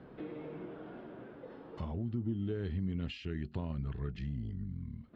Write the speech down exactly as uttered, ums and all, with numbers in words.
أعوذ بالله من الشيطان الرجيم.